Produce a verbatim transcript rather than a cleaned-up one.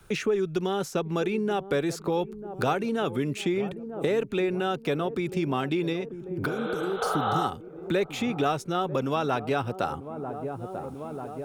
વિશ્વયુદ્ધમાં સબમરીનના periscope, ગાડીના windshield, એરપ્લેનના કેનોપીથી માંડીને gun turret સુદ્ધાં પ્લેક્ષી ગ્લાસના બનવા લાગ્યા હતા.